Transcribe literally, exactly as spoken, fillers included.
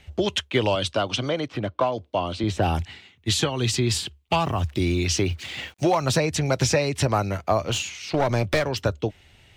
putkiloista, ja kun sä menit sinne kauppaan sisään, niin se oli siis paratiisi. Vuonna seitsemänkymmentäseitsemän äh, Suomeen perustettu